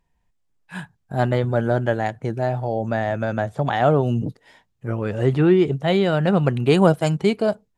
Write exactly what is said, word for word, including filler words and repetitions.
Anh em mình lên Đà Lạt thì ra hồ mà mà mà sống ảo luôn. Rồi ở dưới em thấy ờ, nếu mà mình ghé qua Phan Thiết á,